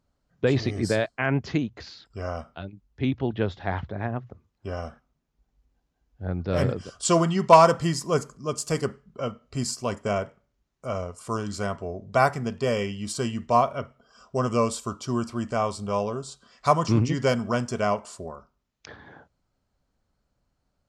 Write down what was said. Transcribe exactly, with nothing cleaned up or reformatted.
Basically, Jeez. They're antiques. Yeah. And people just have to have them. Yeah. And, uh, and so when you bought a piece, let's let's take a, a piece like that, uh, for example. Back in the day, you say you bought a, one of those for two or three thousand dollars. How much mm-hmm. would you then rent it out for?